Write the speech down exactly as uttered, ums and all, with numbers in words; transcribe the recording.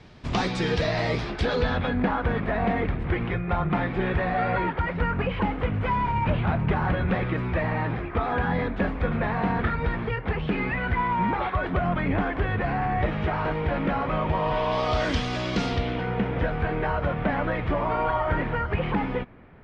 Fight today, to live another day, speaking my mind today. Fight where we head today. I've gotta make a stand, but I am just a man. I'm not superhuman. My voice will be heard today. It's just another war, just another family torn.